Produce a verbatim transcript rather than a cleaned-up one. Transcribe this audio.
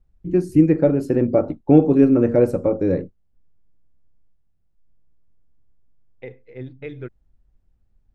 sin dejar de ser empático. ¿Cómo podrías manejar esa parte de ahí? El, el, el